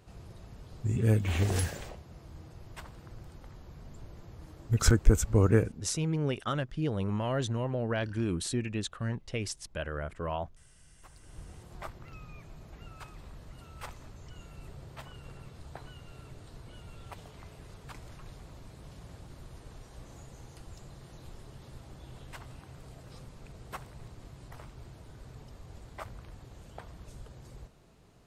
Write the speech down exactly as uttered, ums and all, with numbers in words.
the edge here. Looks like that's about it. The seemingly unappealing Mars normal ragu suited his current tastes better, after all.